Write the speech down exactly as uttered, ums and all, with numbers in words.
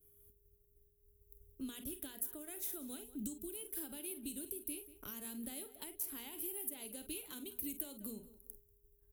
মাঠে কাজ করার সময় দুপুরের খাবারের বিরতিতে আরামদায়ক আর ছায়া ঘেরা জায়গা পেয়ে আমি কৃতজ্ঞ।